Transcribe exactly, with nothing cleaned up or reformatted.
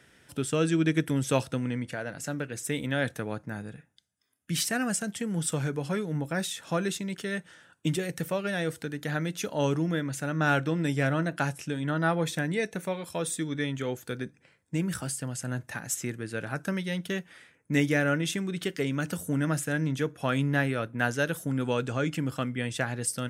و سازی بوده که تو اون ساختمونه میکردن، اصلا به قصه اینا ارتباط نداره. بیشتر مثلا توی مصاحبه های اون موقعش حالش اینه که اینجا اتفاقی نیفتاده که همه چی آرومه، مثلا مردم نگران قتل و اینا نباشن، یه اتفاق خاصی بوده اینجا افتاده، نمیخواسته مثلا تأثیر بذاره. حتی میگن که نگرانیش این بودی که قیمت خونه مثلا اینجا پایین نیاد، نظر خانواده هایی که میخوان بیان شهرستان